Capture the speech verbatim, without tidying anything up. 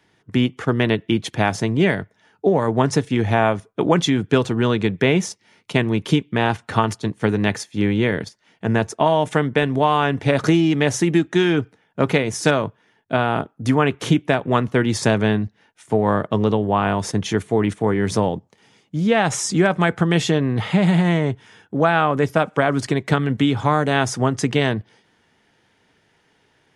beat per minute each passing year? Or once if you have, once you've built a really good base, can we keep math constant for the next few years? And that's all from Benoit and Perry. Merci beaucoup. Okay, so uh, do you want to keep that one thirty-seven for a little while since you're forty-four years old? Yes, you have my permission. Hey, hey, hey. Wow, they thought Brad was going to come and be hard ass once again.